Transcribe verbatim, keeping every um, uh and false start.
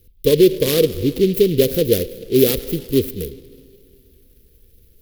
তবে তার ভ্রুকুঞ্চন দেখা যায় ওই আর্থিক প্রশ্নে।